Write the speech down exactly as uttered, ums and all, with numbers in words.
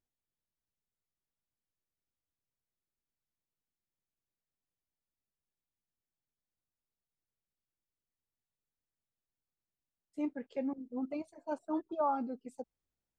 Sim, porque não, não tem sensação pior do que você